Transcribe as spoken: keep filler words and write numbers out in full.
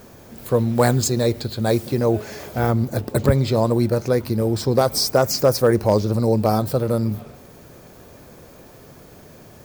from Wednesday night to tonight, you know, um, it, it brings you on a wee bit, like, you know, so that's that's that's very positive. And Owen Ban fitted in